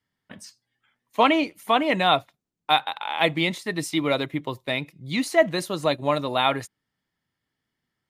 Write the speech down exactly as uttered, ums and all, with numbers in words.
Funny, funny enough, I, I'd be interested to see what other people think. You said this was like one of the loudest